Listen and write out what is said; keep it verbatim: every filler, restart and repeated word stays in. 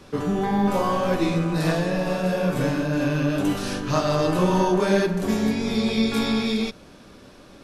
Who art in heaven, hallowed be